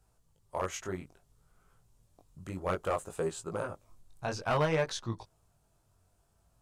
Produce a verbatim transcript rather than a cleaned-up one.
our street be wiped off the face of the map. As L A X grew